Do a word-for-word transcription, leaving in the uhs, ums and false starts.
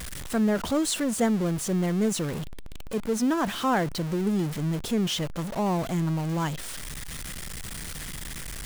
From their close resemblance in their misery, it was not hard to believe in the kinship of all animal life.